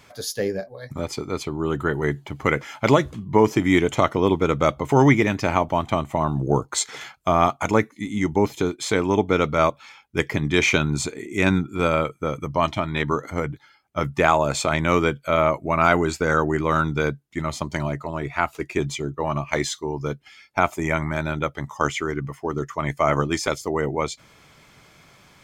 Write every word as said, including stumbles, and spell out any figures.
to stay that way. That's a, that's a really great way to put it. I'd like both of you to talk a little bit about, before we get into how Bon Ton Farm works, uh, I'd like you both to say a little bit about the conditions in the, the, the Bon Ton neighborhood of Dallas. I know that uh, when I was there, we learned that, you know, something like only half the kids are going to high school, that half the young men end up incarcerated before they're twenty-five, or at least that's the way it was